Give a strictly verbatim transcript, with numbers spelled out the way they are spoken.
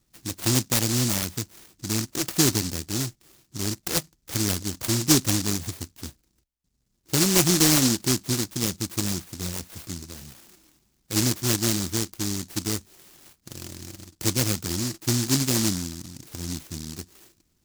당뇨바람이 나와서 내일 꼭 써야 된다고 내일 꼭 달라고 강제 당부를 했었죠. 저는 무슨 동안 그 중국집 앞에 지낼 수가 없었습니다. 얼마 지나지 않아서 그 집에 배달하던 김군장님 사람이 있었는데